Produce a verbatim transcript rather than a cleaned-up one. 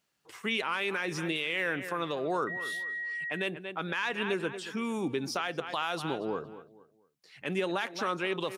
pre-ionizing the air in front of the orbs. And then imagine there's a tube inside the plasma orb. And the electrons are able to